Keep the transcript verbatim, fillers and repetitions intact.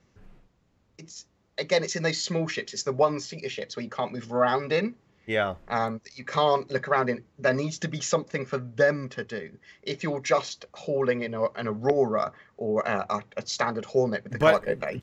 it's again, it's in those small ships. It's the one-seater ships where you can't move around in. Yeah. Um, you can't look around in. There needs to be something for them to do. If you're just hauling in a, an Aurora or a, a, a standard Hornet with the but, cargo bay,